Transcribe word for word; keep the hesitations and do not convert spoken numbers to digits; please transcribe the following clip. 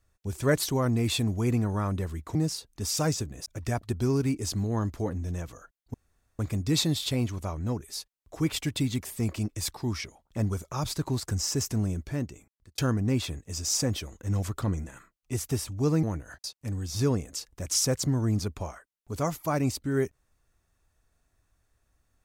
With threats to our nation waiting around every corner, decisiveness, adaptability is more important than ever. When conditions change without notice, quick strategic thinking is crucial. And with obstacles consistently impending, determination is essential in overcoming them. It's this willing honor and resilience that sets Marines apart. With our fighting spirit,